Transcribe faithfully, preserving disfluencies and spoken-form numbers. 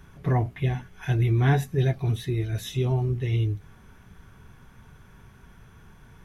propia, además de la consideración de